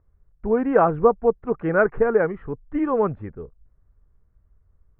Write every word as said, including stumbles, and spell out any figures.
তৈরি আসবাবপত্র কেনার খেয়ালে আমি সত্যিই রোমাঞ্চিত।